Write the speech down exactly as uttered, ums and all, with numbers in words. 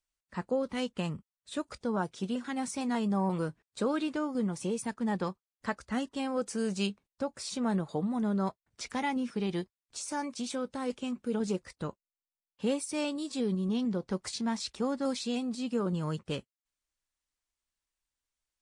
加工体験、食とは切り離せない農具、調理道具の製作など、各体験を通じ、徳島の本物の力に触れる地産地消体験プロジェクト。へいせいにじゅうにねんど徳島市共同支援事業において、